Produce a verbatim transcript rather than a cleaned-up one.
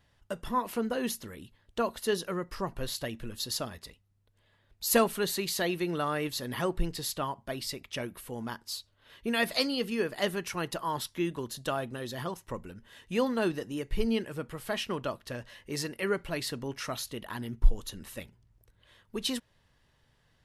Apart from those three, doctors are a proper staple of society. Selflessly saving lives and helping to start basic joke formats. You know, if any of you have ever tried to ask Google to diagnose a health problem, you'll know that the opinion of a professional doctor is an irreplaceable, trusted and important thing. Which is